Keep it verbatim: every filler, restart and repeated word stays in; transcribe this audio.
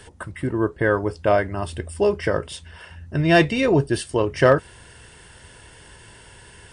computer repair with diagnostic flowcharts. And the idea with this flowchart